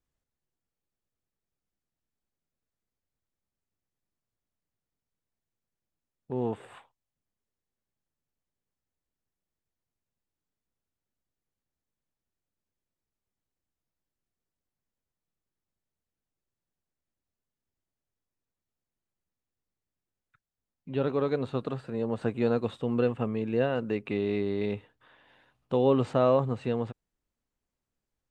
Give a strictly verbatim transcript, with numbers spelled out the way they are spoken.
Uf, yo recuerdo que nosotros teníamos aquí una costumbre en familia de que todos los sábados nos íbamos